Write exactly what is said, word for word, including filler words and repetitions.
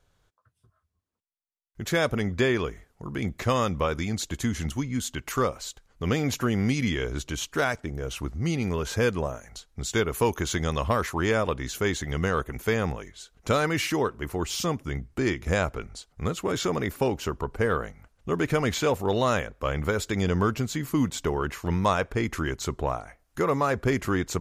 It's happening daily. We're being conned by the institutions we used to trust. The mainstream media is distracting us with meaningless headlines instead of focusing on the harsh realities facing American families. Time is short before something big happens, and that's why so many folks are preparing. They're becoming self-reliant by investing in emergency food storage from My Patriot Supply. Go to my patriot supply